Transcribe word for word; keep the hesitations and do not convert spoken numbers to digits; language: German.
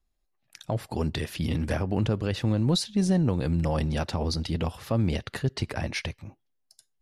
Aufgrund der vielen Werbeunterbrechungen musste die Sendung im neuen Jahrtausend jedoch vermehrt Kritik einstecken.